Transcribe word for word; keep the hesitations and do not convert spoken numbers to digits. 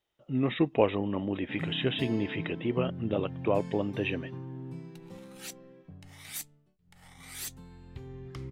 no suposa una modificació significativa de l'actual plantejament.